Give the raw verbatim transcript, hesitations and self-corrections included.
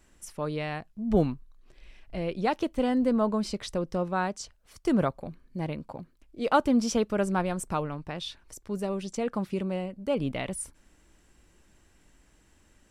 swoje boom. Jakie trendy mogą się kształtować w tym roku na rynku? I o tym dzisiaj porozmawiam z Paulą Pesz, współzałożycielką firmy The Leaders.